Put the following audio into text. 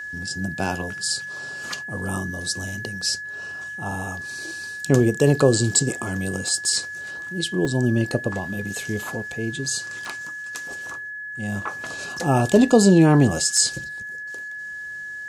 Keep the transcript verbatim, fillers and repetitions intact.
and the battles around those landings. Uh, here we get. Then it goes into the army lists. These rules only make up about maybe three or four pages. Yeah. Uh, then it goes into the army lists.